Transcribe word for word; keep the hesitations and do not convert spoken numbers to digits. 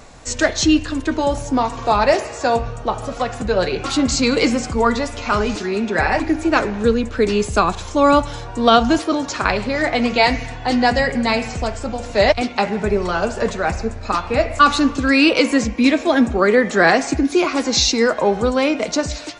Stretchy, comfortable smock bodice, so lots of flexibility. Option two is this gorgeous Kelly Green dress. You can see that really pretty soft floral. Love this little tie here, and again, another nice flexible fit, and everybody loves a dress with pockets. Option three is this beautiful embroidered dress. You can see it has a sheer overlay that just